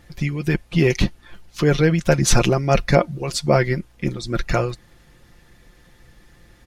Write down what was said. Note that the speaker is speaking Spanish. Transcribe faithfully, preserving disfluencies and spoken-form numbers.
El objetivo de Piëch fue revitalizar la marca Volkswagen en los mercados.